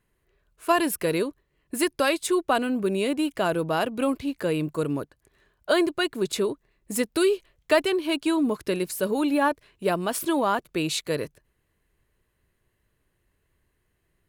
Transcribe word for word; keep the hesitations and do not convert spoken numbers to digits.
فرض کٔرِو زِ تۄہہِ چھُو پنُن بُنیٲدی کارٕبار برونٛٹھٕے قٲیِم کوٚرمُت، أنٛدۍ پٔکۍ وٕچھِو زِ تُہۍ کَتٮ۪ن ہیٚکِو مُختٔلِف سہوٗلِیات یا مصنوعات پیش کٔرِتھ۔